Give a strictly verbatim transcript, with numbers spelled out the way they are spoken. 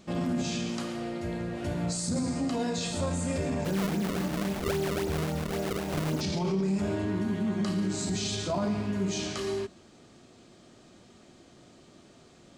São as fazendas, os monumentos históricos